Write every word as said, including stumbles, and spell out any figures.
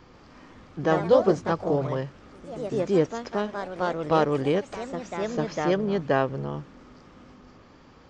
Давно вы знакомы? С детства. Пару лет. Совсем недавно.